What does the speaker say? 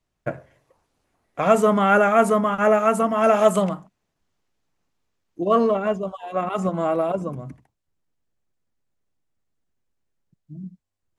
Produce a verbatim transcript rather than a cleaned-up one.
عظمة على عظمة على عظمة على عظمة. والله عظمة على عظمة على عظمة.